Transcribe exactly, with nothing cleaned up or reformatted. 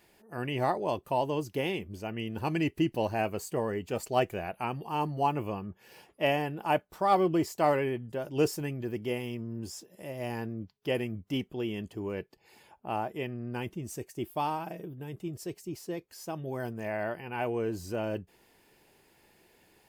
Ernie Hartwell, call those games. I mean, how many people have a story just like that? I'm I'm one of them. And I probably started uh, listening to the games and getting deeply into it uh, in nineteen sixty-five, nineteen sixty-six, somewhere in there. And I was uh,